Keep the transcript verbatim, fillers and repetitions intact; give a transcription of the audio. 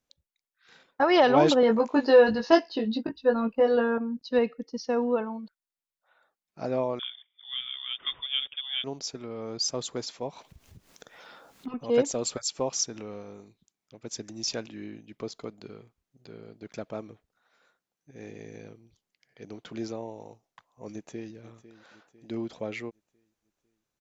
Ah oui, à Ouais, je- Londres, il y a beaucoup de, de fêtes. Tu- du coup, tu vas dans quel, euh, tu vas écouter ça où à Londres? alors Londres, c'est le South West Four. En fait, Ok. South West Four, c'est le, en fait, c'est l'initiale du, du postcode de, de, de Clapham. Et, euh, et donc tous les ans, en, en été, il y a deux ou trois jours.